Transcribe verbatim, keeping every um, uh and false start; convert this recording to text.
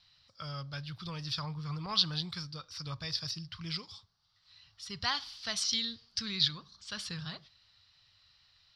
euh, bah, du coup, dans les différents gouvernements, j'imagine que ça doit, ça doit pas être facile tous les jours. C'est pas facile tous les jours, ça c'est vrai.